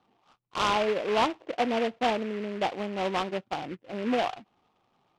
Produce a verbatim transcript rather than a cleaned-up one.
I lost another friend, meaning that we're no longer friends anymore.